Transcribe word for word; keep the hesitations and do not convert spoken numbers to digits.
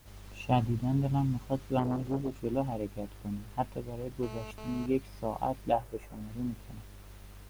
شدیدا دلم می‌خواد زمان رو به جلو حرکت کنه، حتی برای گذشتن یک ساعت لحظه‌شماری می‌کنم.